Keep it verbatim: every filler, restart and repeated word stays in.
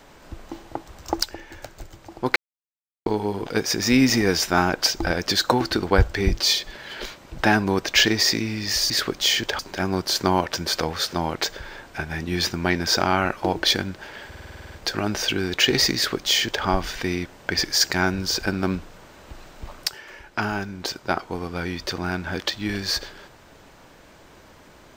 Okay, so it's as easy as that. Uh, just go to the web page, download the traces, which should download Snort, install Snort, and then use the minus R option to run through the traces, which should have the basic scans in them, and that will allow you to learn how to use